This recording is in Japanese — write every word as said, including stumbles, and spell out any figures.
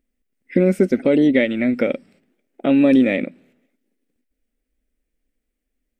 フランスってパリ以外になんか、あんまりないの？